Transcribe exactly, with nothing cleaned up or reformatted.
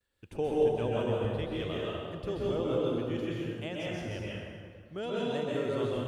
To talk to no one in particular until Merlin the magician answers him. Merlin then goes on